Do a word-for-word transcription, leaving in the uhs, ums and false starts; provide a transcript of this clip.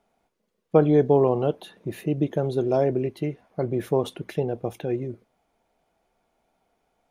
Valuable or not, if he becomes a liability, I'll be forced to clean up after you.